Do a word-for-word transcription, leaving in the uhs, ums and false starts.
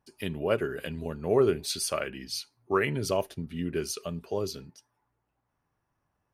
In wetter and more northern societies, rain is often viewed as unpleasant.